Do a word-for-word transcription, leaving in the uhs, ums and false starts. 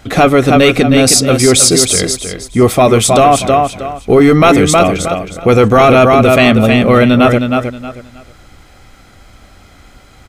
Cover the nakedness of your sister, your father's daughter, or your mother's daughter, whether brought up in the family or in another.